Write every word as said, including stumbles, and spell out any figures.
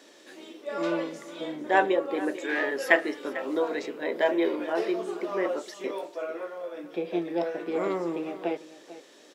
Mm, Damian temat sakris no resio kai Damian Martin tikme papske. Kehen roja tiene este